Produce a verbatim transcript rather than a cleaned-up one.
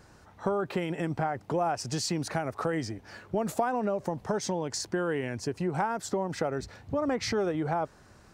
hurricane impact glass. It just seems kind of crazy. One final note from personal experience, if you have storm shutters, you want to make sure that you have